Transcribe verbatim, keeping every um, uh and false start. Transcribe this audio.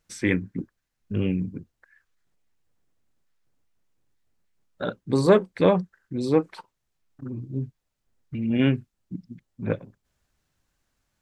الصين. مم. آه، بالظبط اه. بالظبط. مم. مم. لا.